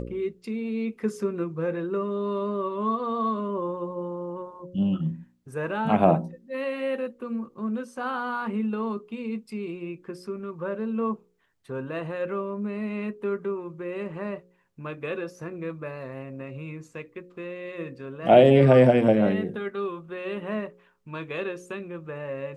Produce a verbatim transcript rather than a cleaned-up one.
की चीख सुन भर लो, जरा कुछ देर तुम उन साहिलों की चीख सुन भर लो, जो लहरों में तो डूबे हैं मगर संग बह नहीं सकते, जो लहरों में तो डूबे हैं मगर संग बह